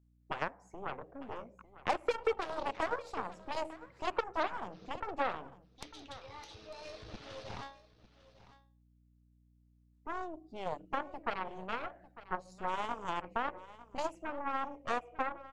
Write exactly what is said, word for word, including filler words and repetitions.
Yeah, see, I look at this. I sent you the invitations. Please click on join. Click on join. Thank you. Thank you, Carolina. Josué, Herbert. Please, Manuel, Esther,